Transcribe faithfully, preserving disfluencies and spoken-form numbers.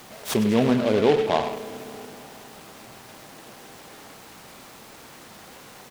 zum jungen Europa.